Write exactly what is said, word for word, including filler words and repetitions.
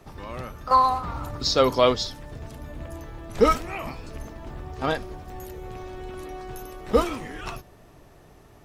Oh. So close. Damn it.